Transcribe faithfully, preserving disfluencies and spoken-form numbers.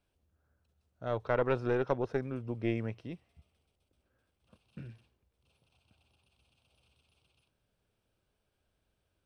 Ah, o cara brasileiro acabou saindo do game aqui.